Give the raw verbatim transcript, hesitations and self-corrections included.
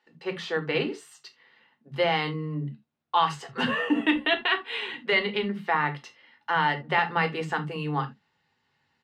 picture-based, then awesome. Then in fact, uh, that might be something you want.